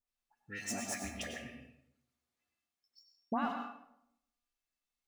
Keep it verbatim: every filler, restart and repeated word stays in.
It's my second turn. Wow.